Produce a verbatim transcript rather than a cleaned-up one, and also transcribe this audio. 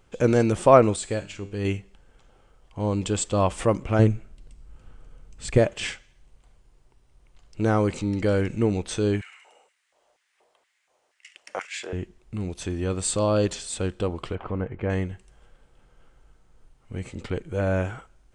And then the final sketch will be on just our front plane sketch. Now we can go normal two, actually normal to the other side, so double click on it again. We can click there,